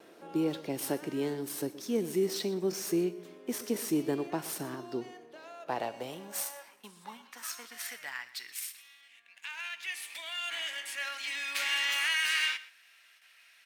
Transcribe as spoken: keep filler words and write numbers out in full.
Perca essa criança que existe em você, esquecida no passado. Parabéns e muitas felicidades.